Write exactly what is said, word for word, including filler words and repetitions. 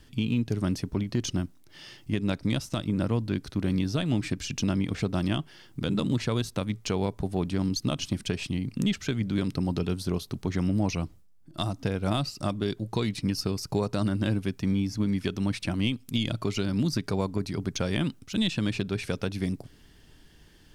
i interwencje polityczne. Jednak miasta i narody, które nie zajmą się przyczynami osiadania, będą musiały stawić czoła powodziom znacznie wcześniej, niż przewidują to modele wzrostu poziomu morza. A teraz, aby ukoić nieco skołatane nerwy tymi złymi wiadomościami i jako że muzyka łagodzi obyczaje, przeniesiemy się do świata dźwięku.